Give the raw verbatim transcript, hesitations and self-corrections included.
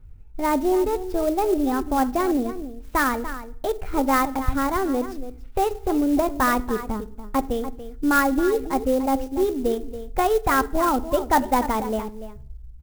ਰਾਜੇਂਦਰ ਚੋਲਨ ਦੀਆਂ ਫੌਜਾਂ ਨੇ ਸਾਲ ਇੱਕ ਹਜ਼ਾਰ ਅਠਾਰਾਂ ਵਿੱਚ ਫਿਰ ਸਮੁੰਦਰ ਪਾਰ ਕੀਤਾ ਅਤੇ ਮਾਲਦੀਵ ਅਤੇ ਲਕਸ਼ਦੀਪ ਦੇ ਕਈ ਟਾਪੂਆਂ ਉੱਤੇ ਕਬਜ਼ਾ ਕਰ ਲਿਆ।